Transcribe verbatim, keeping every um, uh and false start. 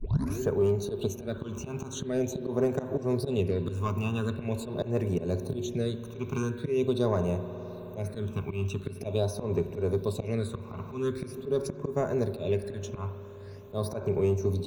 Proste ujęcie przedstawia policjanta trzymającego w rękach urządzenie do obezwładniania za pomocą energii elektrycznej, który prezentuje jego działanie. Następne ujęcie przedstawia sondy, które wyposażone są w harpuny, przez które przepływa energia elektryczna. Na ostatnim ujęciu widzimy